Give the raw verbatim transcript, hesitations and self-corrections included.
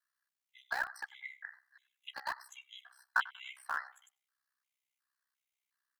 Relatively, the next is science.